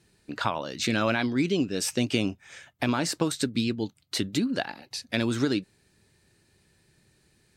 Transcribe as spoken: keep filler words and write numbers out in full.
in college, you know, and I'm reading this thinking, am I supposed to be able to do that? And it was really